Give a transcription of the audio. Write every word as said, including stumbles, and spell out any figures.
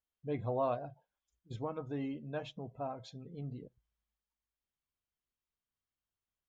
Meghalaya is one of the national parks in India.